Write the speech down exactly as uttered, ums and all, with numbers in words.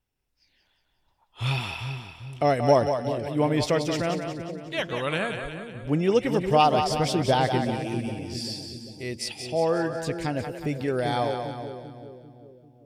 All right, Mark, you want me to start this round? Yeah, go right ahead. When you're looking for products, especially back in the eighties, it's hard to kind of figure out